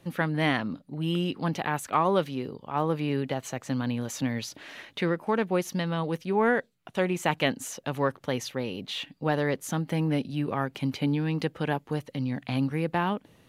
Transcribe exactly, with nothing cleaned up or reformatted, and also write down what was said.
from them, we want to ask all of you, all of you Death, Sex, and Money listeners, to record a voice memo with your thirty seconds of workplace rage, whether it's something that you are continuing to put up with and you're angry about,